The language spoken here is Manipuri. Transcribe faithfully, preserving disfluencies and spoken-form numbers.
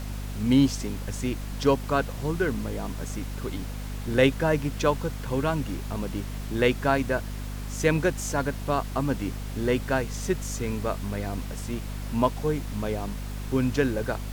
ꯃꯤꯁꯤꯡ ꯑꯁꯤ ꯖꯣꯕ ꯀꯥꯔꯗ ꯍꯣꯜꯗꯔ ꯃꯌꯥꯝ ꯑꯁꯤ ꯊꯣꯛꯏ꯫ ꯂꯩꯀꯥꯏꯒꯤ ꯆꯥꯎꯈꯠ ꯊꯧꯔꯥꯡꯒꯤ ꯑꯃꯗꯤ ꯂꯩꯀꯥꯏꯗ ꯁꯦꯝꯒꯠ ꯁꯥꯒꯠꯄ ꯑꯃꯗꯤ ꯂꯩꯀꯥꯏ ꯁꯤꯠ ꯁꯦꯡꯕ ꯃꯌꯥꯝ ꯑꯁꯤ ꯃꯈꯣꯏ ꯃꯌꯥꯝ ꯄꯨꯟꯖꯜꯂꯒ